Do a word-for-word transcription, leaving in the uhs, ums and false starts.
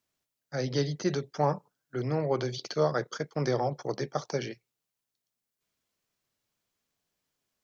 À égalité de points, le nombre de victoires est prépondérant pour départager.